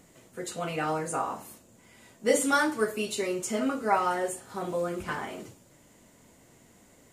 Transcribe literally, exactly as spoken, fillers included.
for twenty dollars off. This month we're featuring Tim McGraw's Humble and Kind.